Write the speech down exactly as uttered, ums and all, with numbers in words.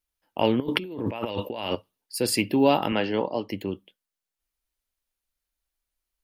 el nucli urbà del qual se situa a major altitud.